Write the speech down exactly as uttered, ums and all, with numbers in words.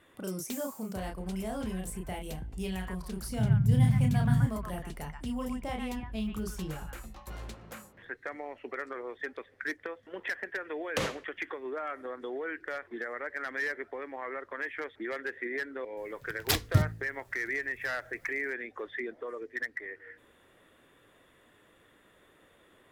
producido junto a la comunidad universitaria y en la construcción de una agenda más democrática, igualitaria e inclusiva. Estamos superando los doscientos inscriptos, mucha gente dando vueltas, muchos chicos dudando, dando vueltas, y la verdad que en la medida que podemos hablar con ellos y van decidiendo lo que les gusta, vemos que vienen, ya se inscriben y consiguen todo lo que tienen que